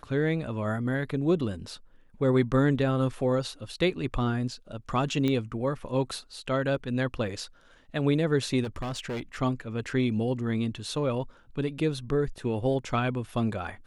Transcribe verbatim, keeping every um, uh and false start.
clearing of our American woodlands, where we burned down a forest of stately pines, a progeny of dwarf oaks start up in their place, and we never see the prostrate trunk of a tree moldering into soil, but it gives birth to a whole tribe of fungi.